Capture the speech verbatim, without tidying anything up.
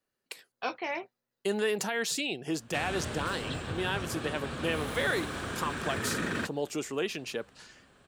Okay. In the entire scene, his dad is dying. I mean, obviously they have a they have a very complex, tumultuous relationship.